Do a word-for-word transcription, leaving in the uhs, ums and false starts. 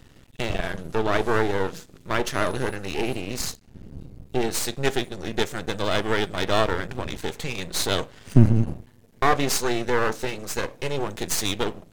And the library of my childhood in the eighties is significantly different than the library of my daughter in twenty fifteen. So mm-hmm. obviously there are things that anyone could see, but